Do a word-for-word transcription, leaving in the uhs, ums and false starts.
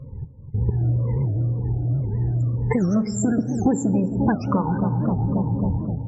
Ты мне все способы испачкал.